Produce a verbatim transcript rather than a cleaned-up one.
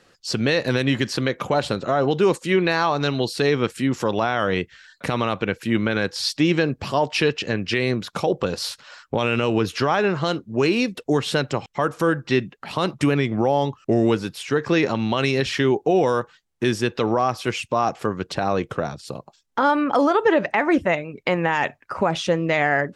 submit, and then you could submit questions. All right, we'll do a few now, and then we'll save a few for Larry coming up in a few minutes. Stephen Palchich and James Kolpis want to know, was Dryden Hunt waived or sent to Hartford? Did Hunt do anything wrong, or was it strictly a money issue, or is it the roster spot for Vitaly Kravtsov? Um, a little bit of everything in that question there.